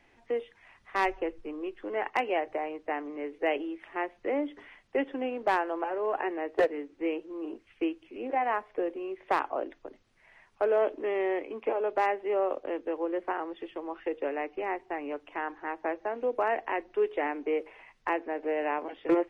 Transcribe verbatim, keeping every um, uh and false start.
هر کسی میتونه اگر در این زمینه ضعیف هستش بتونه این برنامه رو از نظر ذهنی، فکری و رفتاری فعال کنه. حالا اینکه حالا بعضیا به قول فرمایش شما خجالتی هستن یا کم حرف هستن رو باید از دو جنبه از نظر روانشناسی